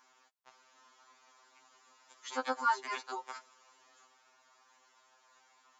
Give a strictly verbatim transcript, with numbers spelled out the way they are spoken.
Что такое Сбертоп?